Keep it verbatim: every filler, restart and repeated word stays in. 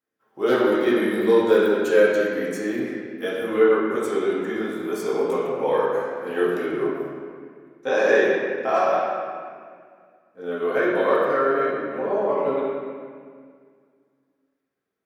Whatever we give you, you load that into ChatGPT, and whoever puts it on the computer, they say, well, Doctor Mark, and your computer, hey, hi. And they'll go, hey, Mark, how are you? Well, I'm